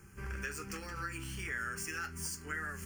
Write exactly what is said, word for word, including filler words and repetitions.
There's a door right here. See that square of